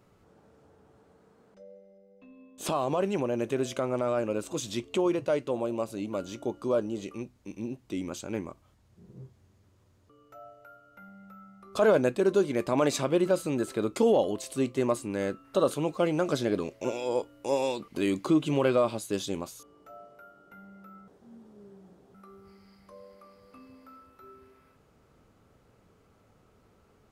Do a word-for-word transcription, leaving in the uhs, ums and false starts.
さあ、あまりにもね、寝てる時間が長いので、少し実況を入れたいと思います。今、時刻はにじ、んんんって言いましたね、今。彼は寝てる時ね、たまに喋り出すんですけど、今日は落ち着いていますね。ただその代わりになんかしないけど、うー、うーっていう空気漏れが発生しています。